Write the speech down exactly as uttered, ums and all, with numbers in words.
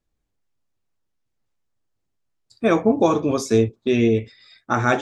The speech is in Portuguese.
É, eu concordo com você, porque a rádio